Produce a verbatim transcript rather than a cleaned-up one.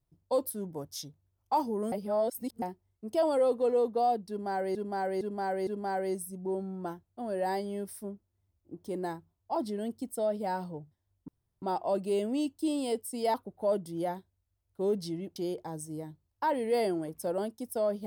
Otu ụbọchị, ọ hụrụ ngwaahịa osika nke nwere ogologo ọdụ mara mara mara mara ezigbo mma. O nwere anyaụfụ nke na ọ jụrụ nkịta ọhịa ahụ ma ọ ga-enwe ike inyetụ ya akụkụ ọdụ ya ka o jiri kpuchie azụ ya. Arịrịọ enwe tọrọ nkịta ọhịa